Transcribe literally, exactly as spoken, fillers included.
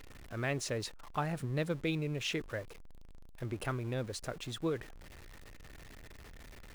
A man says, "I have never been in a shipwreck," and becoming nervous touches wood.